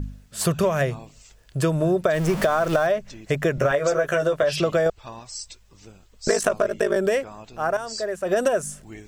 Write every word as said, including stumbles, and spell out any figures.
सुठो आहे जो मूं पंहिंजी कार लाइ हिकु ड्राइवर रखण जो फ़ैसिलो कयो। सफ़र ते वेंदे आराम करे सघंदसि।